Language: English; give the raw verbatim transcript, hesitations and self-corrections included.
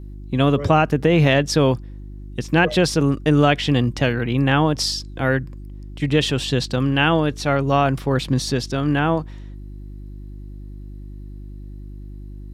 you know, the right. plot that they had. So it's not right. just election integrity. Now it's our judicial system. Now it's our law enforcement system. Now